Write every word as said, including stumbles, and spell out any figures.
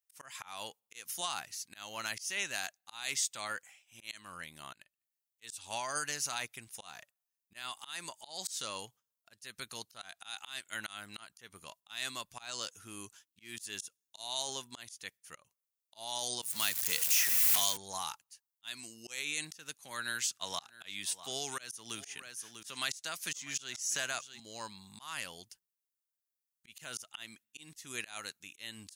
for how it flies. Now, when I say that, I start hammering on it as hard as I can fly it. Now, I'm also a typical type, I, I, or no, I'm not typical. I am a pilot who uses all of my stick throw, all of my pitch, a lot. I'm way into the corners a lot. I use full resolution. full resolution. So my stuff is so usually stuff set is usually up more mild because I'm into it out at the ends